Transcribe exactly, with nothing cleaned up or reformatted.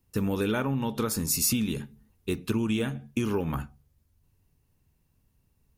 Se modelaron otras en Sicilia, Etruria y Roma.